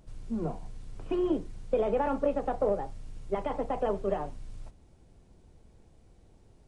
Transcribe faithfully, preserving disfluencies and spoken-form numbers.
No. Sí, se las llevaron presas a todas. La casa está clausurada.